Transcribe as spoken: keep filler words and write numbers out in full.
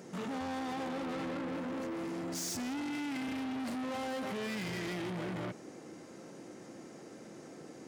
Seems like a year